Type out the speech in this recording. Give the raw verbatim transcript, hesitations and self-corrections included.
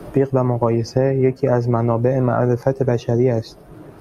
تطبیق و مقایسه یکی از منابع معرفت بشری است.